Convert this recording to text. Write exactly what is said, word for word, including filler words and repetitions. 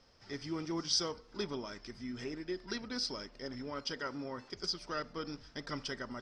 If you enjoyed yourself, leave a like. If you hated it, leave a dislike. And if you want to check out more, hit the subscribe button and come check out my